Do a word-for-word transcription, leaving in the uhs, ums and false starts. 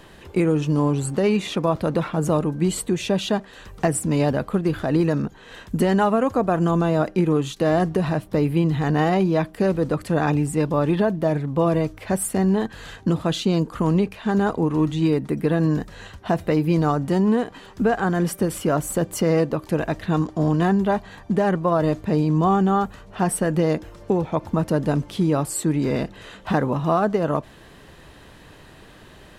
ایروز نوزده شباط دو هزار و بیست و شش از میاد کردی خلیلم ده ناوروک برنامه یا ایروز ده ده هفپیوین هنه یک به دکتر علی زیباری را در بار کسن نخاشی کرونیک هنه و روجی دگرن هفپیوین آدن به انالیست سیاست دکتر اکرم اونن را در بار پیمانا حسد و حکمت دمکی یا سوریه هر وها در